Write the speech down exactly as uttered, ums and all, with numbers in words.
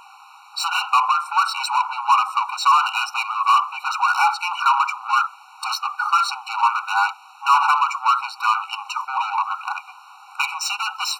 So that upper force is what we want to focus on as they move up, because we're asking how much work does the person do on the bag, not how much work is done in total on the bag. I can see that this